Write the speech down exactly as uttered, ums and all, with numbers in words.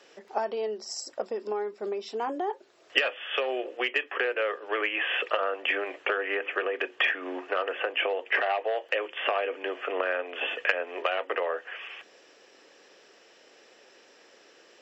audience a bit more information on that? Yes, so we did put out a release on June thirtieth related to non-essential travel outside of Newfoundland and Labrador.